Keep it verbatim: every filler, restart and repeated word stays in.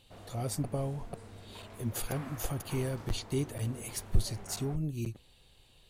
Straßenbau. Im Fremdenverkehr besteht eine Exposition gegen